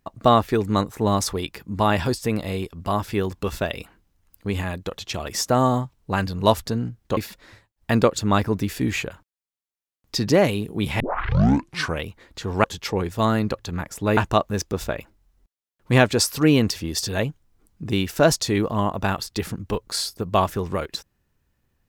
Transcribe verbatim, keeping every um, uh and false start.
Barfield month last week by hosting a Barfield buffet. We had Doctor Charlie Starr, Landon Lofton, Doctor and Doctor Michael D. Fuchsia. Today we head Trey to wrap to Troy Vine, Doctor Max Lay, wrap up this buffet. We have just three interviews today. The first two are about different books that Barfield wrote.